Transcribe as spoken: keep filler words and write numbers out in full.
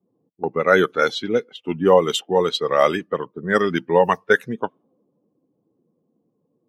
Operaio tessile, studiò alle scuole serali per ottenere il diploma tecnico